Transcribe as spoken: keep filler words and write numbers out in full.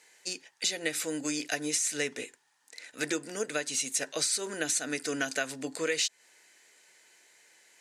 že nefungují ani sliby. V dubnu dva tisíce osm na summitu NATO v Bukurešti